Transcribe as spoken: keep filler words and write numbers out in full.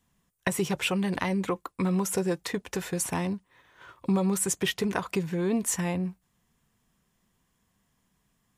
Also ich habe schon den Eindruck, man muss da der Typ dafür sein und man muss es bestimmt auch gewöhnt sein.